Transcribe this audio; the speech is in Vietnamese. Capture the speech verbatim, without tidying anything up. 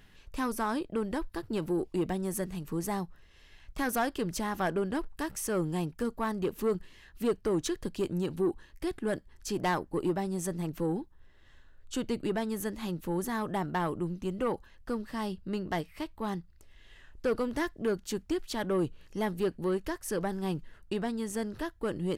theo dõi, đôn đốc các nhiệm vụ Ủy ban Nhân dân thành phố giao, theo dõi, kiểm tra và đôn đốc các sở ngành cơ quan địa phương việc tổ chức thực hiện nhiệm vụ, kết luận, chỉ đạo của Ủy ban Nhân dân thành phố. Chủ tịch Ủy ban Nhân dân thành phố giao đảm bảo đúng tiến độ, công khai, minh bạch, khách quan. Tổ công tác được trực tiếp trao đổi, làm việc với các sở ban ngành, Ủy ban Nhân dân các quận huyện,